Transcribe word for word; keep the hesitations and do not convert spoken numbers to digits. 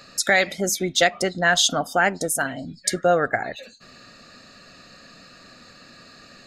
described his rejected national flag design to Beauregard.